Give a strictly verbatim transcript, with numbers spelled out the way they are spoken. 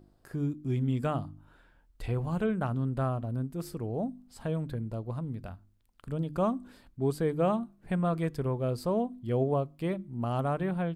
그 의미가 대화를 나눈다라는 뜻으로 사용된다고 합니다. 그러니까 모세가 회막에 들어가서 여호와께 말하려 할